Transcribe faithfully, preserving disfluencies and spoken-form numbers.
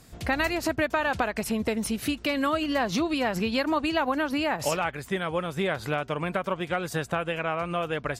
Canarias se prepara para que se intensifiquen hoy las lluvias. Guillermo Vila, buenos días. Hola, Cristina, buenos días. La tormenta tropical se está degradando a depresión.